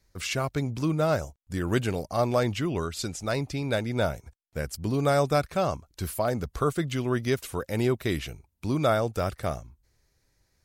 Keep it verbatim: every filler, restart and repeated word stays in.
of shopping Blue Nile, the original online jeweler since nineteen ninety-nine. That's Blue Nile dot com to find the perfect jewelry gift for any occasion. Blue Nile dot com.